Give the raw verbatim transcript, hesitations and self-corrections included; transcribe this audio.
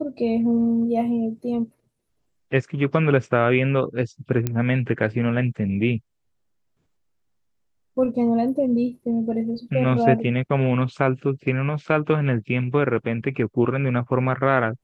porque es un viaje en el tiempo. Es que yo cuando la estaba viendo, es precisamente casi no la entendí. Porque no la entendiste, me parece súper No sé, raro. tiene como unos saltos, tiene unos saltos en el tiempo de repente que ocurren de una forma rara.